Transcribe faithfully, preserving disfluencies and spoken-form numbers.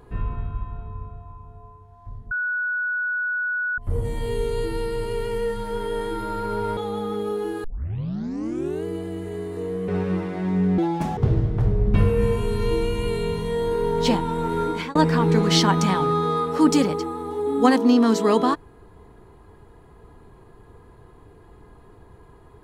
Jep, the helicopter was shot down. Who did it? One of Nemo's robots?